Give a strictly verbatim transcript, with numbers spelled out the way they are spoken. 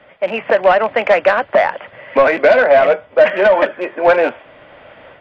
And he said, well, I don't think I got that. Well, he better have it. But, you know, when his